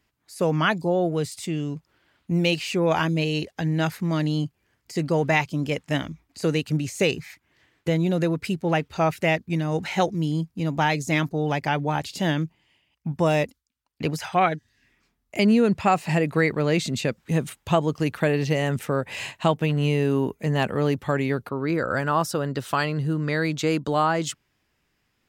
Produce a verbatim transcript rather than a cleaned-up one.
So my goal was to make sure I made enough money to go back and get them so they can be safe. Then, you know, there were people like Puff that, you know, helped me, you know, by example, like I watched him, but it was hard. And you and Puff had a great relationship, have publicly credited him for helping you in that early part of your career and also in defining who Mary J. Blige